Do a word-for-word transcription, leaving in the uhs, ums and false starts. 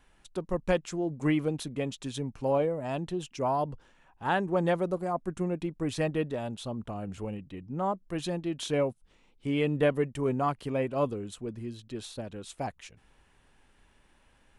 a perpetual grievance against his employer and his job, and whenever the opportunity presented, and sometimes when it did not present itself, he endeavored to inoculate others with his dissatisfaction.